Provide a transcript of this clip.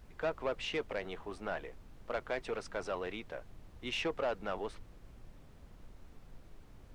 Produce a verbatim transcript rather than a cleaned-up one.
Как вообще про них узнали? Про Катю рассказала Рита. Еще про одного